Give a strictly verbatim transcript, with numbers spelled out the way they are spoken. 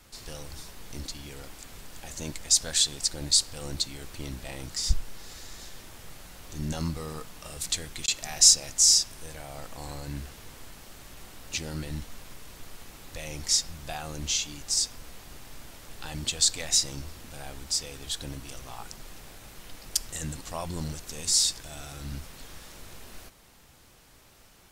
spill into Europe. I think especially it's going to spill into European banks. The number of Turkish assets that are on German banks' balance sheets, I'm just guessing, but I would say there's going to be a lot. And the problem with this, um,